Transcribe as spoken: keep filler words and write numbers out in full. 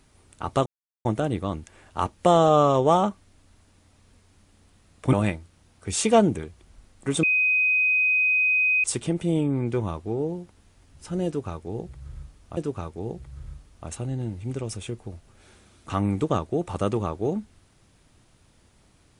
아빠건 딸이건 아빠와 여행, 그 시간들을 좀 같이 캠핑도 가고 산에도 가고 산에도 가고 아 산에는 힘들어서 싫고 강도 가고 바다도 가고